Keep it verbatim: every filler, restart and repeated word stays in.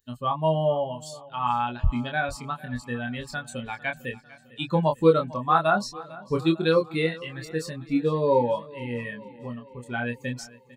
Nos vamos a las primeras imágenes de Daniel Sancho en la cárcel y cómo fueron tomadas, pues yo creo que en este sentido, eh, bueno, pues la defensa,